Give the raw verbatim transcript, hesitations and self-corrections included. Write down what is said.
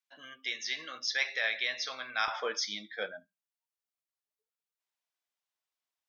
den Sinn und Zweck der Ergänzungen nachvollziehen können.